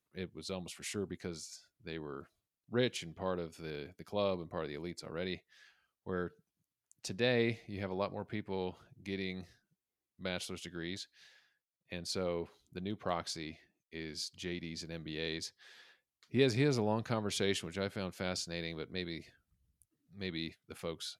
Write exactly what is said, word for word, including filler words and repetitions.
it was almost for sure because they were rich and part of the, the club and part of the elites already. Where today you have a lot more people getting bachelor's degrees. And so the new proxy is J Ds and M B As. He has, he has a long conversation, which I found fascinating, but maybe, maybe the folks